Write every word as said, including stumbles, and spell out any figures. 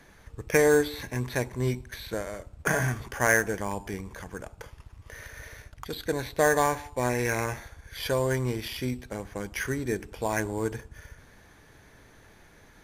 repairs and techniques uh, prior to it all being covered up. Just going to start off by uh, showing a sheet of uh, treated plywood